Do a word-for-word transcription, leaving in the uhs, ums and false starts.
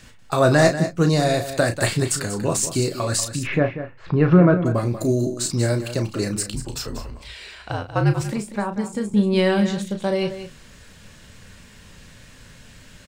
ale ne úplně v té technické oblasti, ale spíše směřujeme tu banku směrem k těm klientským potřebám. Pane Vostrý, správně jste zmínil, že jste tady